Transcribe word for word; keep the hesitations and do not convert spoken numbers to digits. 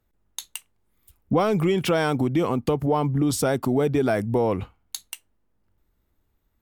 One green triangle dey on top one blue circle wey dey like ball.